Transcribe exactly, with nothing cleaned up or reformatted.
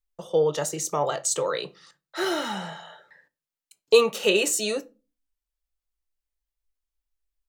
the whole Jussie Smollett story. In case you